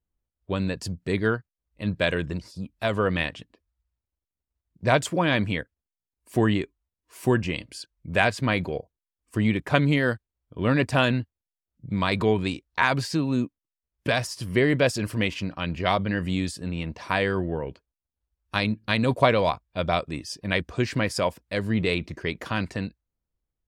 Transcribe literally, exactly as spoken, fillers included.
one that's bigger and better than he ever imagined. That's why I'm here, for you, for James. That's my goal, for you to come here, learn a ton. My goal, the absolute best, very best information on job interviews in the entire world. I, I know quite a lot about these, and I push myself every day to create content